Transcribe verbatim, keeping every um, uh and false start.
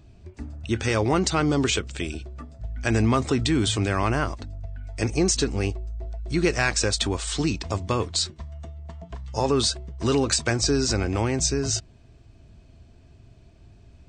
You pay a one-time membership fee and then monthly dues from there on out. And instantly, you get access to a fleet of boats. All those little expenses and annoyances,